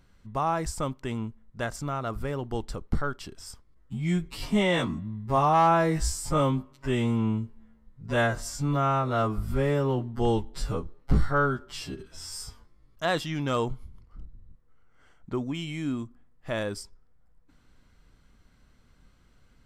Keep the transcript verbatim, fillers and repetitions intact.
buy something that's not available to purchase. You can't buy something that's not available to purchase. As you know, the Wii U has